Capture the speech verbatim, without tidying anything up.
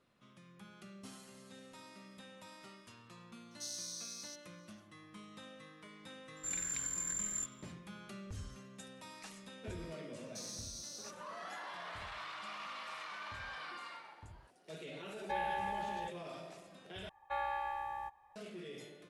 另外一个来。Okay, answer the motion as well. And